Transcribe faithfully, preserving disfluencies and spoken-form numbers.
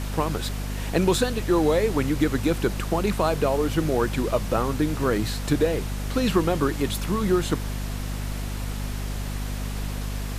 Promise. And we'll send it your way when you give a gift of twenty-five dollars or more to Abounding Grace today. Please remember, it's through your support